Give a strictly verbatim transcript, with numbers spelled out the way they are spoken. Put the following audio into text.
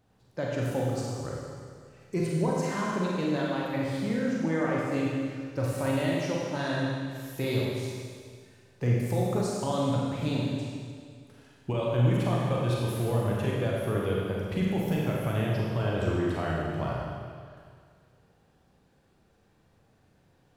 that you're focused on, right? It's what's happening in that life. And here's where I think the financial plan fails. They focus on the payment. Well, and we've talked about this before. I'm going to take that further. People think a financial plan is a retirement plan.